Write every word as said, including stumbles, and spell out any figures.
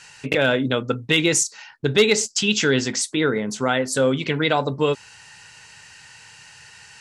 Uh, you know, the biggest, the biggest teacher is experience, right? So you can read all the books.